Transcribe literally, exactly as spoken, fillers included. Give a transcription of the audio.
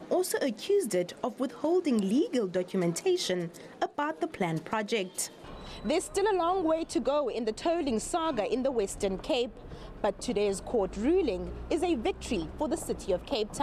also accused it of withholding legal documentation about the planned project. There's still a long way to go in the tolling saga in the Western Cape, but today's court ruling is a victory for the city of Cape Town.